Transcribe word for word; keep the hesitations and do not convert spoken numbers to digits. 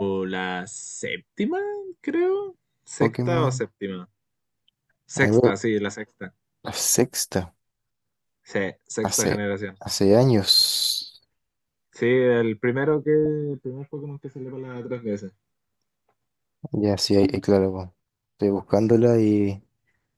o la séptima, creo. Sexta o Pokémon. séptima. A ver, Sexta, sí, la sexta. la sexta. Sí, sexta Hace, generación. hace años. Sí, el primero que, el primer Pokémon que salió para la tres D S. Ya, sí, ahí, ahí, claro, po. Estoy buscándola y.